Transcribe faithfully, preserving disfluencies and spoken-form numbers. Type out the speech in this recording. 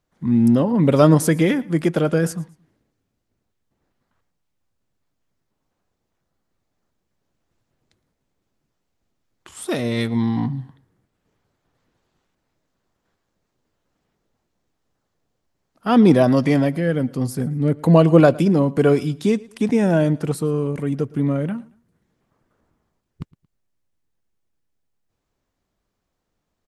No, en verdad no sé qué, de qué trata eso. Sí, mm, ah, mira, no tiene nada que ver entonces. No es como algo latino, pero ¿y qué, qué tiene adentro esos rollitos primavera?